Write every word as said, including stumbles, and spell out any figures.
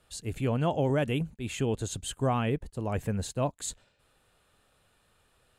If you're not already, be sure to subscribe to Life in the Stocks.